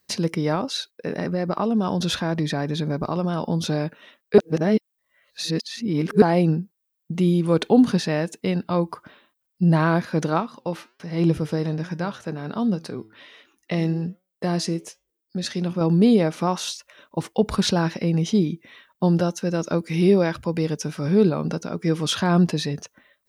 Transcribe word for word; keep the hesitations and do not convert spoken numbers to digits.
menselijke jas. We hebben allemaal onze schaduwzijdes en we hebben allemaal onze pijn die wordt omgezet in ook naar gedrag of hele vervelende gedachten naar een ander toe. En daar zit misschien nog wel meer vast of opgeslagen energie, omdat we dat ook heel erg proberen te verhullen, omdat er ook heel veel schaamte zit